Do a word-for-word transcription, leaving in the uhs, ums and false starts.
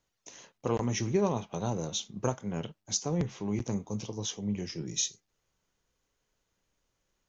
Però la majoria de les vegades Bruckner estava influït en contra del seu millor judici.